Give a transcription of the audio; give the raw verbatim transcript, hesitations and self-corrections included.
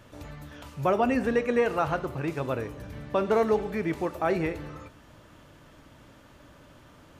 बड़वानी जिले के लिए राहत भरी खबर है। पंद्रह लोगों की रिपोर्ट आई है।